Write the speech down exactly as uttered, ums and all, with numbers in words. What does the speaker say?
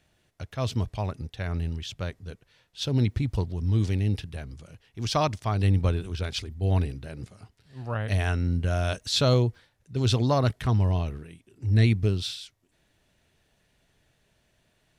a cosmopolitan town in respect that so many people were moving into Denver. It was hard to find anybody that was actually born in Denver. Right. And uh, so there was a lot of camaraderie, neighbors.